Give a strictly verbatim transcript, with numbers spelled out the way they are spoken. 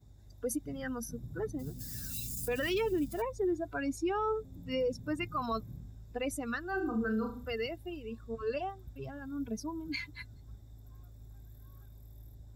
pues sí teníamos su clase, ¿no? Pero ella literal se desapareció. Después de como tres semanas nos mandó un P D F y dijo, lean y hagan un resumen.